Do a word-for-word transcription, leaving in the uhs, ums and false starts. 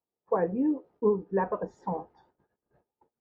poilue ou glabrescente.